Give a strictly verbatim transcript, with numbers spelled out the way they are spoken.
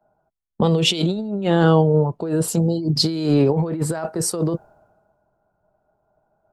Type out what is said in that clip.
Uma nojeirinha, uma coisa assim meio de horrorizar a pessoa do